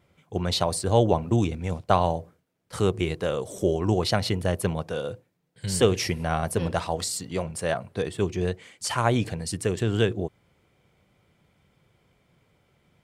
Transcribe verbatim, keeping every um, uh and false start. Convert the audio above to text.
我们小时候网络也没有到特别的活络，像现在这么的社群啊、嗯、这么的好使用这样。对，所以我觉得差异可能是这个，所以说我